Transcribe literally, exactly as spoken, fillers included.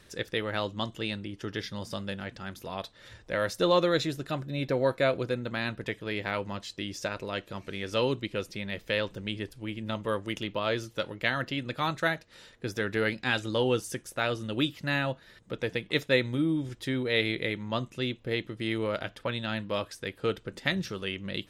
if they were held monthly in the traditional Sunday night time slot. There are still other issues the company need to work out within demand, particularly how much the satellite company is owed, because T N A failed to meet its number of weekly buys that were guaranteed in the contract, because they're doing as low as six thousand a week now. But they think if they move to a, a monthly pay-per-view at twenty-nine bucks, they could potentially make